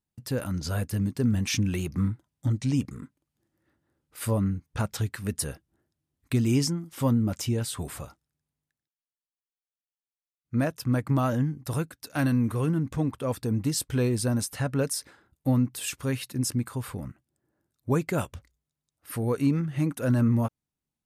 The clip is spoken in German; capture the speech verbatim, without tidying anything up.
Seite an Seite mit dem Menschen leben und lieben. Von Patrick Witte. Gelesen von Matthias Hofer. Matt McMullen drückt einen grünen Punkt auf dem Display seines Tablets und spricht ins Mikrofon. Wake up! Vor ihm hängt eine Mor